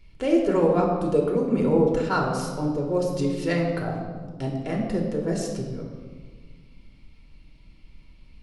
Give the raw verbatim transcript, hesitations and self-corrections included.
They drove up to the gloomy old house on the Vozdevchenka and entered the vestibule.